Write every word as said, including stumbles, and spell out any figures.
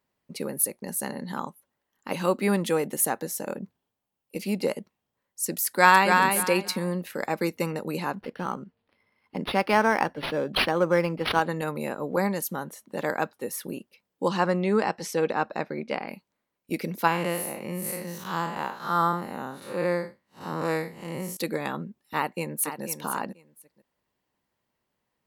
to In Sickness and in Health. I hope you enjoyed this episode. If you did, subscribe, subscribe and stay tuned for everything that we have to come. And check out our episodes celebrating Dysautonomia Awareness Month that are up this week. We'll have a new episode up every day. You can find it on Instagram at In Sickness Pod.